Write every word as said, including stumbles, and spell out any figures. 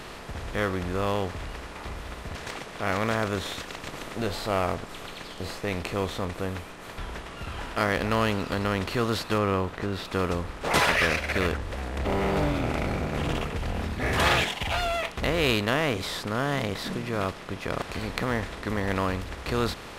There we go. Alright, I'm gonna have this, this, uh, this thing kill something. Alright, annoying, annoying, kill this dodo, kill this dodo. Okay, kill it. Hey, nice, nice, good job, good job. Come here, come here, come here, annoying. Kill this